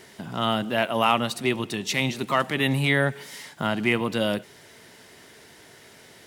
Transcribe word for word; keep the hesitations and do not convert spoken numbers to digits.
uh, that allowed us to be able to change the carpet in here, uh, to be able to